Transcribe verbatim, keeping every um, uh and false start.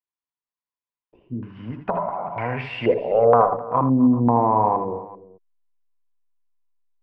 题大还是小啊，妈？